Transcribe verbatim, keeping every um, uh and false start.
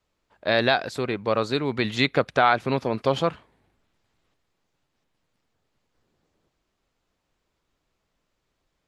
آه لا سوري، البرازيل وبلجيكا بتاع ألفين وتمنتاشر.